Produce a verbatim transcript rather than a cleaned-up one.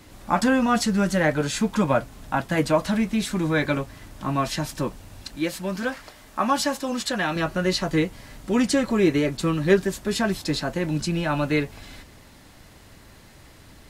আঠারোই মার্চ দু হাজার এগারো শুক্রবার, আর তাই যথারীতি শুরু হয়ে গেল আমার স্বাস্থ্য। ইয়েস বন্ধুরা, আমার স্বাস্থ্য অনুষ্ঠানে আমি আপনাদের সাথে পরিচয় করিয়ে দিই একজন হেলথ স্পেশালিস্টের সাথে, এবং যিনি আমাদের